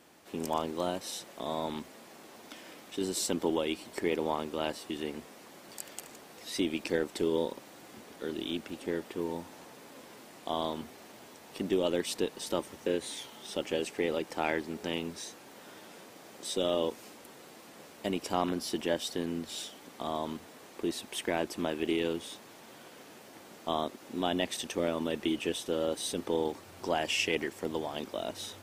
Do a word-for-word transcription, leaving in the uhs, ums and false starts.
wine glass, um, which is a simple way you can create a wine glass using C V curve tool or the E P curve tool. Um, you can do other st stuff with this, such as create like tires and things. So, any comments, suggestions, um, please subscribe to my videos. Uh, my next tutorial might be just a simple glass shader for the wine glass.